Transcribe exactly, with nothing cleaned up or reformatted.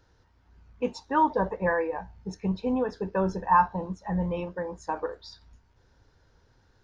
Its build-up area is continuous with those of Athens and the neighbouring suburbs.